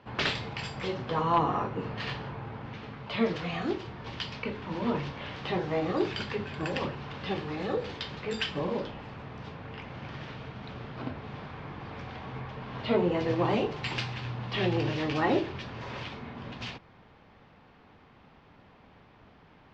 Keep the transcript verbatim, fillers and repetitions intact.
Good dog. Turn around. Good boy. Turn around. Good boy. Turn around. Good boy. Turn the other way. Turn the other way.